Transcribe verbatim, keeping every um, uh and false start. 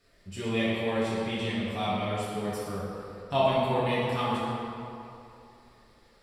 Juliet Corish with B J McLeod Motorsports for helping coordinate the conversation.